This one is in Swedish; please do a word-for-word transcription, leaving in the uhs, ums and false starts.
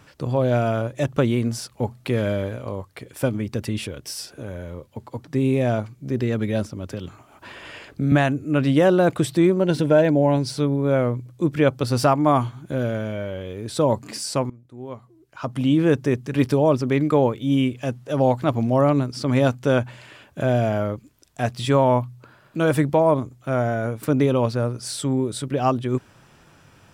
Då har jag ett par jeans och, och fem vita t-shirts. Och, och det, är, det är det jag begränsar mig till. Men när det gäller kostymerna så varje morgon så upprepar sig samma uh, sak som då har blivit ett ritual som ingår i att vakna på morgonen som heter uh, att jag, när jag fick barn uh, för en del år sedan så, så blev allt upp.